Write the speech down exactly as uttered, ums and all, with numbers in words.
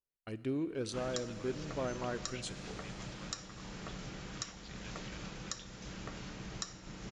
I do as I am bidden by my principal.